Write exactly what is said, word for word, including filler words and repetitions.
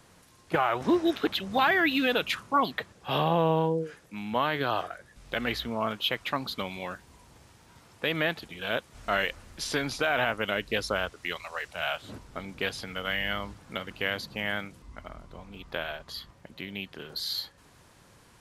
God, who will put you? Why are you in a trunk? Oh my God, that makes me want to check trunks no more. They meant to do that. All right, since that happened, I guess I have to be on the right path. I'm guessing that I am. Another gas can. Uh, I don't need that. I do need this.